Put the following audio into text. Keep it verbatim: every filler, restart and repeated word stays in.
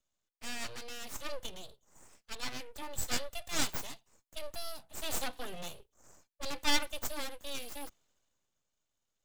আহ, মানে শান্তি নেই। আবার একজন শান্তিতে আছে কিন্তু সে সফল নেই, মানে তার কিছু আর কি